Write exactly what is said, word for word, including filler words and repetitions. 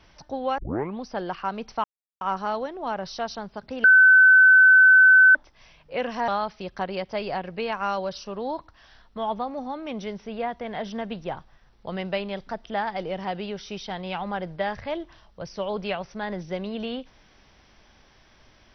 قوات مسلحة مدفع هاون ورشاشا ثقيلا إرهاب في قريتي أربيعة والشروق، معظمهم من جنسيات أجنبية. ومن بين القتلى الإرهابي الشيشاني عمر الداخل والسعودي عثمان الزميلي